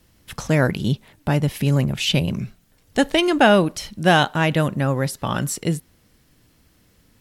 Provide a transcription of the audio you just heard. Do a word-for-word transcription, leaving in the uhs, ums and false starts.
clarity by the feeling of shame. The thing about the I don't know response is